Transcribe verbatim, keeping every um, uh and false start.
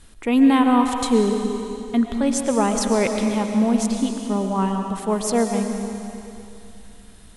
Drain that off too, and place the rice where it can have moist heat for a while before serving.